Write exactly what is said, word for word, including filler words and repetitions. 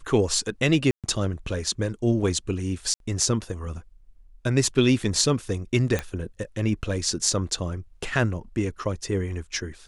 Of course, at any given time and place, men always believe in something or other. And this belief in something indefinite at any place at some time cannot be a criterion of truth.